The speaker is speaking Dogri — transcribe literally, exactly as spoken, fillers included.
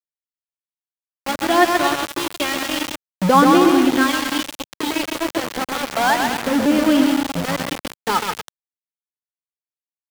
दोनों महिलाएं पर निकलती हुई